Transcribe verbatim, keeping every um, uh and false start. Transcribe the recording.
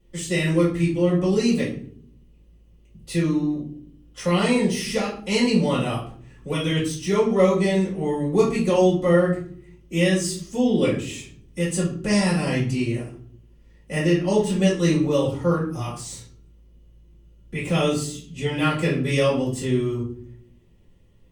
understand what people are believing, to try and shut anyone up, whether it's Joe Rogan or Whoopi Goldberg, is foolish. It's a bad idea. And it ultimately will hurt us because you're not going to be able to